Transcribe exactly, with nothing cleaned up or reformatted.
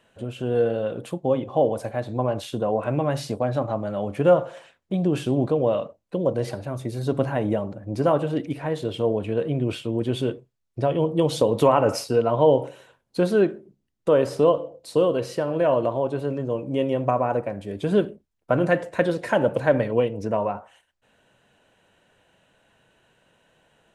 就是出国以后我才开始慢慢吃的，我还慢慢喜欢上他们了。我觉得印度食物跟我跟我的想象其实是不太一样的。你知道，就是一开始的时候，我觉得印度食物就是你知道用用手抓着吃，然后就是对所有所有的香料，然后就是那种黏黏巴巴的感觉，就是反正它它就是看着不太美味，你知道吧？